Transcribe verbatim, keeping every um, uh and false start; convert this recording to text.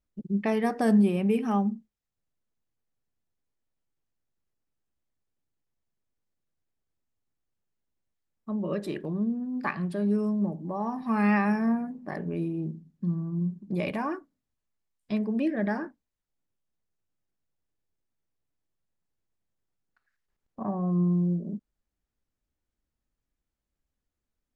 Cây đó tên gì em biết không? Hôm bữa chị cũng tặng cho Dương một bó hoa á, tại vì ừm, vậy đó, em cũng biết rồi đó. Ờm,